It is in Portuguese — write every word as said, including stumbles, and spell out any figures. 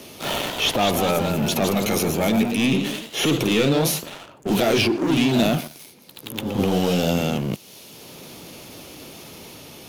Estava, estava na casa de banho e, surpreendam-se, o gajo urina no, uh,